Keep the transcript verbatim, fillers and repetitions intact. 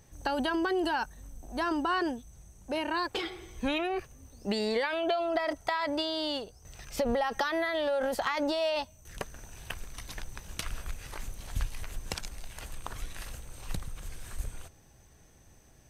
Tahu jamban nggak? Jamban, berak. Hmm, bilang dong dari tadi. Sebelah kanan lurus aja.